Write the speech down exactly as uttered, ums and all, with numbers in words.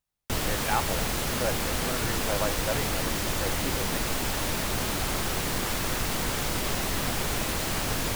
It's Apple, but it's one of the reasons I like studying them because people think